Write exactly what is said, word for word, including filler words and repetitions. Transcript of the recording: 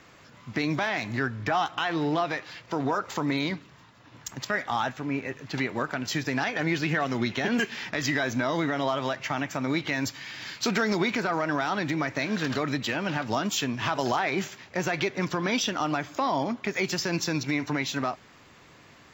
Bing, bang, you're done. I love it. For work, for me, it's very odd for me to be at work on a Tuesday night. I'm usually here on the weekends. As you guys know, we run a lot of electronics on the weekends. So during the week, as I run around and do my things and go to the gym and have lunch and have a life, as I get information on my phone, because H S N sends me information about